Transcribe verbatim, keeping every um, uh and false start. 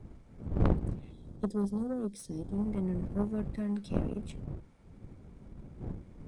It was no more exciting than an overturned carriage.